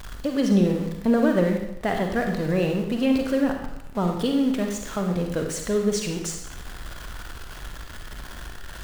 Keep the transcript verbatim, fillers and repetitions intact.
It was noon, and the weather, that had threatened to rain, began to clear up, while gaily dressed holiday folks filled the streets.